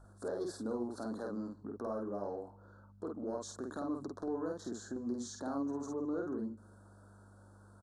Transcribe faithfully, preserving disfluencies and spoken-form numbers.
Faith, no, thank heaven, replied Raoul. But what's become of the poor wretches whom these scoundrels were murdering?